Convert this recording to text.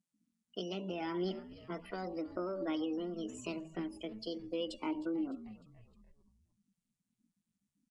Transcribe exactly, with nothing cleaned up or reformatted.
He led the army across the Po by using his self-constructed bridge at Buñol.